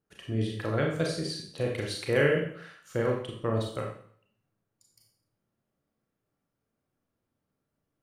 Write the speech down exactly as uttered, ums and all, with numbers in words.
With musical emphasis, Decker's career failed to prosper.